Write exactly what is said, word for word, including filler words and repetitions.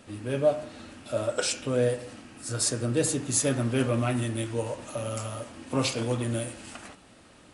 beba, što je za sedamdeset sedam beba manje nego prošle godine